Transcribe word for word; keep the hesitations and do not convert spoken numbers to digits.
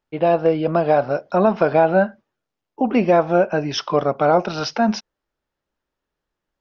Mirada i amagada a la vegada, obligava a discórrer per altres estances.